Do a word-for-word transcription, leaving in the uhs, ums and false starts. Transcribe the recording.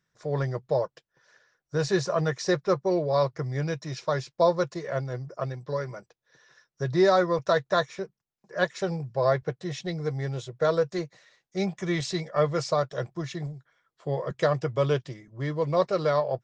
falling apart. This is unacceptable while communities face poverty and un unemployment. The D I will take action by petitioning the municipality, increasing oversight and pushing for accountability. We will not allow